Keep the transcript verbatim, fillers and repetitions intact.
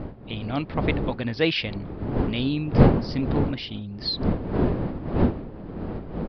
a non-profit organization named Simple Machines.